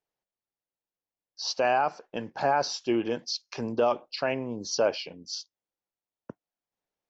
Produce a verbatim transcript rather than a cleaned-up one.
Staff and past students conduct training sessions.